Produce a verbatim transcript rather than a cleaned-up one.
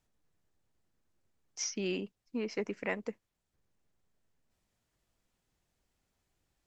Sí, sí, sí es diferente.